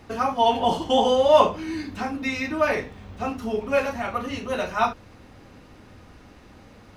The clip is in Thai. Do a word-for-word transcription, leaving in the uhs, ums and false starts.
ครับผมโอ้โหทั้งดีด้วยทั้งถูกด้วยและแถมลดให้อีกด้วยเหรอครับ